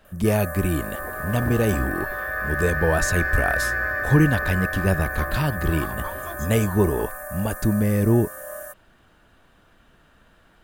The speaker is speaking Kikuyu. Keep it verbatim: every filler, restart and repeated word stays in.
gĩa green na mĩraihu mũthemba wa Cyprus. Kũrĩ na kanyeki gathaka ka green na igũrũ matu merũ